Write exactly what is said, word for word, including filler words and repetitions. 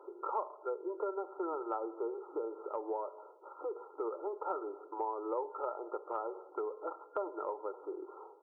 Because the Internationalization Award seeks to encourage more local enterprise to expand overseas.